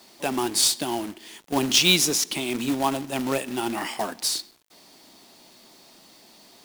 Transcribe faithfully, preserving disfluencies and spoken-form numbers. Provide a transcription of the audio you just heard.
them on stone. But when Jesus came, he wanted them written on our hearts.